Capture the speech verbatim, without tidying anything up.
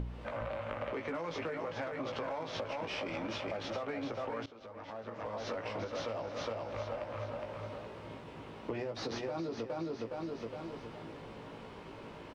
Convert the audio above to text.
We can illustrate what happens to all such machines by studying the forces on the hydrofoil section itself. We have suspended the